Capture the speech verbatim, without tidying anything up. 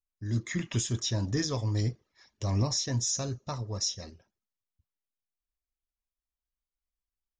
Le culte se tient désormais dans l'ancienne salle paroissiale.